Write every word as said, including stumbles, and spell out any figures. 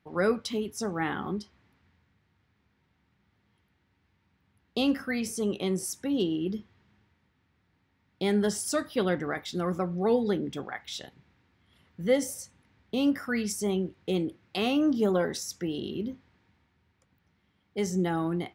rotates around, increasing in speed in the circular direction or the rolling direction. This increasing in angular speed is known